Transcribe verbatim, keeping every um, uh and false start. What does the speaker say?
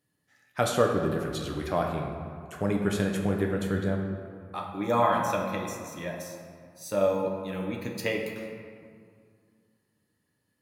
How stark are the differences? Are we talking twenty percentage point difference, for example? Uh, we are in some cases, yes. So, you know, we could take